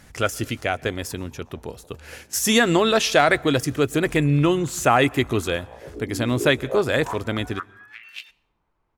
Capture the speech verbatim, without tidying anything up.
classificata e messa in un certo posto, sia non lasciare quella situazione che non sai che cos'è, perché se non sai che cos'è è fortemente